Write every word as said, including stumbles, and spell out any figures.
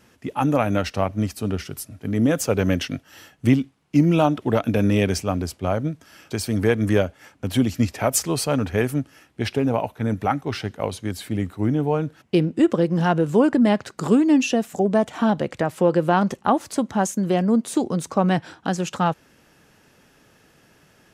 die Anrainerstaaten nicht zu unterstützen. Denn die Mehrzahl der Menschen will im Land oder in der Nähe des Landes bleiben. Deswegen werden wir natürlich nicht herzlos sein und helfen. Wir stellen aber auch keinen Blankoscheck aus, wie jetzt viele Grüne wollen. Im Übrigen habe wohlgemerkt Grünen-Chef Robert Habeck davor gewarnt, aufzupassen, wer nun zu uns komme, also Straf.